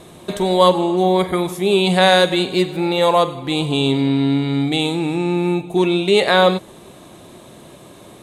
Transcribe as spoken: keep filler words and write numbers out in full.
والروح فيها بإذن ربهم من كل أمر